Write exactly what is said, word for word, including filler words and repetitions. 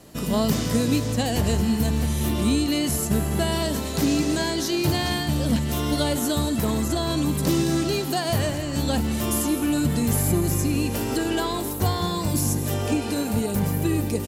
Croque-mitaine, il est ce père imaginaire, présent dans un autre univers, cible des soucis de l'enfance qui deviennent fugues.